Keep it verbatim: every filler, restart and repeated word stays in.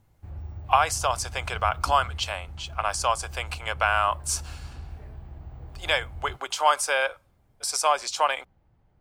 I started thinking about climate change, and I started thinking about, you know, we're, we're trying to, society's trying to